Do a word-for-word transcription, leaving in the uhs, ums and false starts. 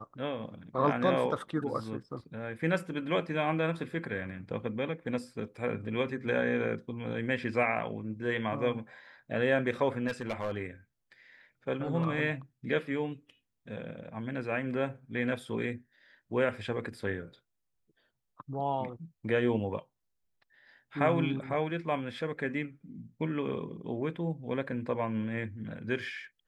اه يعني غلطان في اه تفكيره اساسا. بالظبط. آه، في ناس دلوقتي عندها نفس الفكره، يعني انت واخد بالك، في ناس تح- دلوقتي تلاقي تكون ماشي يزعق ومتضايق مع اه. ده، يعني يعني بيخوف الناس اللي حواليه. حلو فالمهم حلو. ايه، جه في يوم آه، عمنا زعيم ده لقي نفسه ايه، وقع في شبكه صياد. واو. جه يومه بقى، حاول مم. حاول يطلع من الشبكه دي بكل قوته، ولكن طبعا ايه ما قدرش.